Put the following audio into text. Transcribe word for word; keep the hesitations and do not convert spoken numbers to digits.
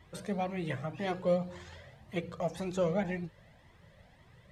उसके बाद में यहाँ पे आपको एक ऑप्शन शो होगा